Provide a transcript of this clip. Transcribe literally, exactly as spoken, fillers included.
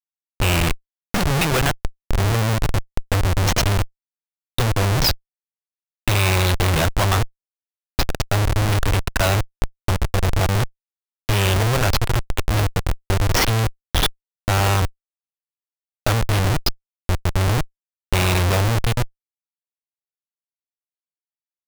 Muy buena.